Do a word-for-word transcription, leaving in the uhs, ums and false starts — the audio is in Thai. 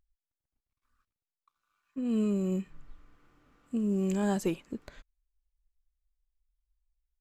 อืมอืมนั่นน่ะสิ